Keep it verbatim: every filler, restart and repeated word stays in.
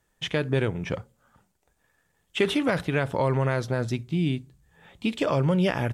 کرد بره اونجا. چرچیل وقتی رفت آلمان از نزدیک دید، دید که آلمان یه